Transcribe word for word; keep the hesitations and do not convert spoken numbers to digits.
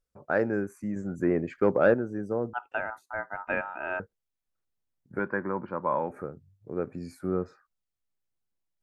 eine Season sehen. Ich glaube, eine Saison wird er, glaube ich, aber aufhören. Oder wie siehst du das?